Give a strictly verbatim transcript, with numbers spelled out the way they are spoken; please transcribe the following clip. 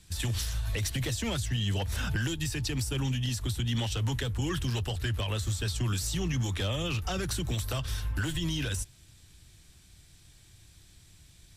Explication à suivre. Le dix-septième salon du disque ce dimanche à Bocapôle, toujours porté par l'association Le Sillon du Bocage, avec ce constat, le vinyle...